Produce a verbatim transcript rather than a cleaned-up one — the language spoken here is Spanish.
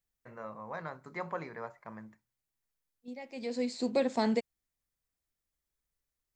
Cuando- bueno, en tu tiempo libre, básicamente. Mira que yo soy súper fan